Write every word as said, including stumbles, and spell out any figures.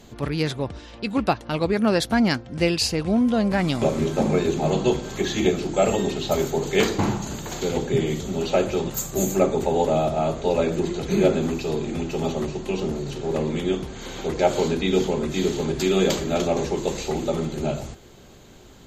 por riesgo y culpa al Gobierno de España del segundo engaño. La ministra Reyes Maroto, que sigue en su cargo, no se sabe por qué, pero que nos ha hecho un flaco favor a, a toda la industria española y mucho, y mucho más a nosotros en el sector del aluminio, porque ha prometido, prometido, prometido y al final no ha resuelto absolutamente nada.